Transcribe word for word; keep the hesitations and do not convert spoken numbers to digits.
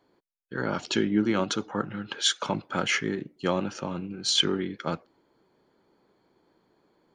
Thereafter, Yulianto partnered his compatriot Yonathan Suri at.